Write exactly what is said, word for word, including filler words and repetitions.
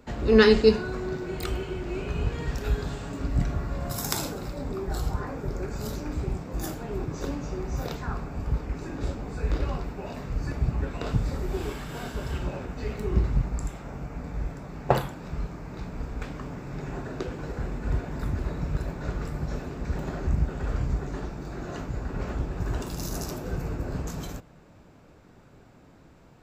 Enak iki.